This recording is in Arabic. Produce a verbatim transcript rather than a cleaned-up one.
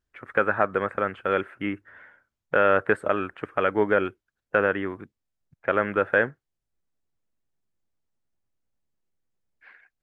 تشوف كذا حد مثلا شغال فيه، آه، تسأل، تشوف على جوجل سالري والكلام ده، فاهم؟